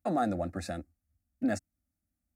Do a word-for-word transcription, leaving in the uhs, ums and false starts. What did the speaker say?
don't mind the one percent.